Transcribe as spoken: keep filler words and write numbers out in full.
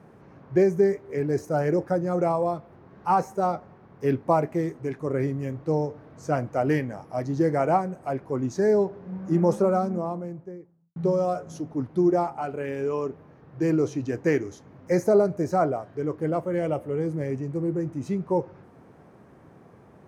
desde el estadero Caña Brava hasta el parque del corregimiento Santa Elena. Allí llegarán al Coliseo y mostrarán nuevamente toda su cultura alrededor de los silleteros. Esta es la antesala de lo que es la Feria de las Flores Medellín dos mil veinticinco.